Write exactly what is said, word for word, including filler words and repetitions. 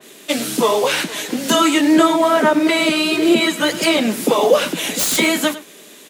Info, do you know what I mean? Here's the info. She's a